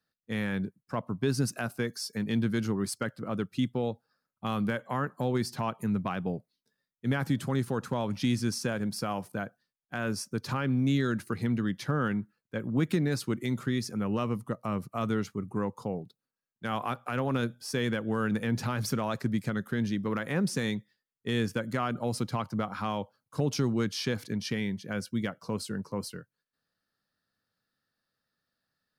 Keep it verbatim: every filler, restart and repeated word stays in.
and proper business ethics and individual respect of other people um, that aren't always taught in the Bible. In Matthew twenty-four twelve, Jesus said himself that as the time neared for him to return, that wickedness would increase and the love of, of others would grow cold. Now, I, I don't want to say that we're in the end times at all. I could be kind of cringy, but what I am saying is that God also talked about how culture would shift and change as we got closer and closer.